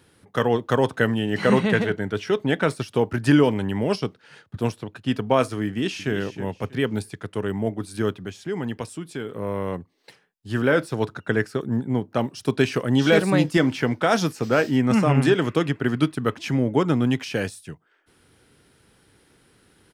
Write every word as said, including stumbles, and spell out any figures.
Коро короткое мнение, короткий ответ на этот счет. Мне кажется, что определенно не может, потому что какие-то базовые вещи, э, потребности, которые могут сделать тебя счастливым, они, по сути, э, являются, вот как Олег сказал, н ну, там что-то еще. Они являются не Ширмой. тем, чем кажется, да, и на самом Мгм. деле в итоге приведут тебя к чему угодно, но не к счастью.